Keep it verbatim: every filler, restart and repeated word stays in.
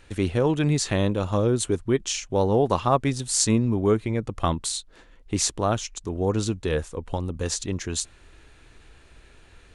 if he held in his hand a hose with which, while all the harpies of sin were working at the pumps, he splashed the waters of death upon the best interest.